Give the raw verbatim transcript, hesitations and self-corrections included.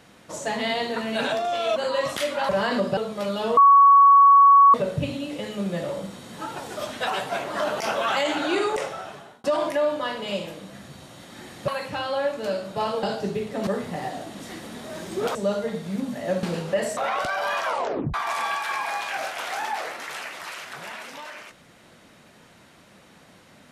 The hand underneath the lipstick. But I'm a bit of Merlot, the piggy in the middle. And you don't know my name. The color, the bottle up to become her head. Lover you've ever been best.